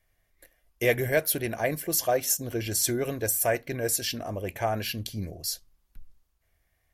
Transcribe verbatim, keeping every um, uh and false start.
Er gehört zu den einflussreichsten Regisseuren des zeitgenössischen amerikanischen Kinos.